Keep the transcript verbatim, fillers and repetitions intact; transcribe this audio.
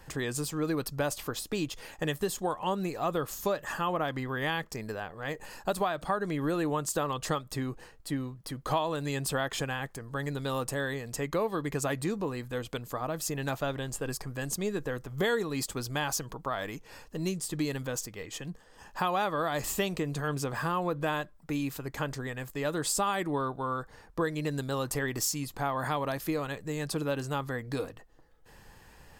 Is this really what's best for speech? And if this were on the other foot, how would I be reacting to that, right? That's why a part of me really wants Donald Trump to to to call in the Insurrection Act and bring in the military and take over, because I do believe there's been fraud. I've seen enough evidence that has convinced me that there at the very least was mass impropriety that needs to be an investigation. However, I think in terms of how would that be for the country, and if the other side were, were bringing in the military to seize power, how would I feel? And the answer to that is not very good.